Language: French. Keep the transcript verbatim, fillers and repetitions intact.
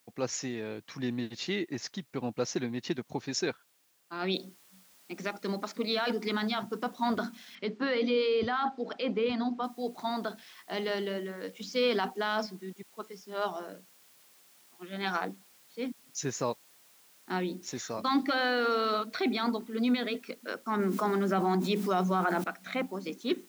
remplacer, heu, tous les métiers, est-ce qu'il peut remplacer le métier de professeur? Ah oui, exactement, parce que l'I A, de toutes les manières, elle peut pas prendre, elle peut, elle est là pour aider, non pas pour prendre euh, le, le- le- tu sais, la place de- du professeur euh, en général. Tu sais? C'est ça, Ah oui. c'est ça. Donc, euh, très bien. Donc, le numérique, euh, comme, comme nous avons dit, peut avoir un impact très positif.